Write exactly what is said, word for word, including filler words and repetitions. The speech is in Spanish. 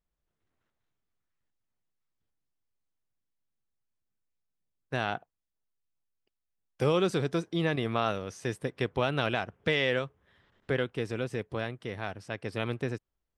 O sea, todos los objetos inanimados este, que puedan hablar, pero, pero que solo se puedan quejar. O sea, que solamente se...